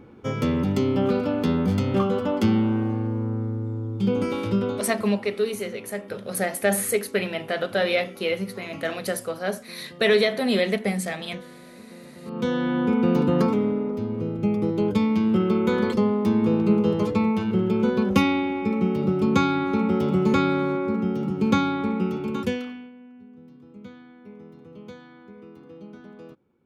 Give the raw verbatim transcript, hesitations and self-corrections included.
O sea, como que tú dices, exacto, o sea, estás experimentando todavía, quieres experimentar muchas cosas, pero ya tu nivel de pensamiento.